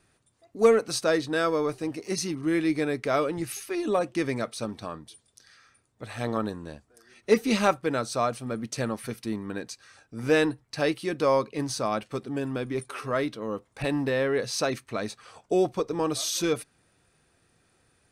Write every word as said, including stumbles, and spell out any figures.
we're at the stage now where we're thinking, is he really going to go? And you feel like giving up sometimes. But hang on in there. If you have been outside for maybe ten or fifteen minutes, then take your dog inside, put them in maybe a crate or a penned area, a safe place, or put them on a surface